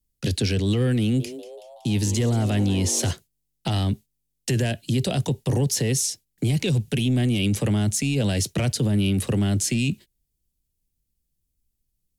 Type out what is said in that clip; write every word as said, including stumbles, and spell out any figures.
pretože learning je vzdelávanie sa. A teda je to ako proces nejakého príjmania informácií, ale aj spracovania informácií.